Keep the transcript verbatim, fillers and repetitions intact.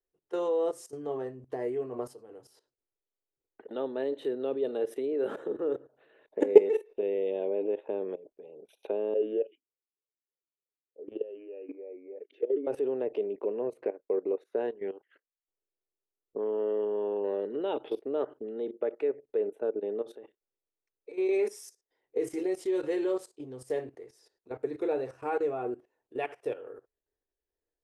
noventa y uno más o menos. No manches, no había nacido. Este, a ver, déjame pensar. Ay, ay, ay, ay, ay. Hoy va a ser una que ni conozca por los años. Uh, no, pues no, ni para qué pensarle, no sé. Es El silencio de los inocentes, la película de Hannibal Lecter.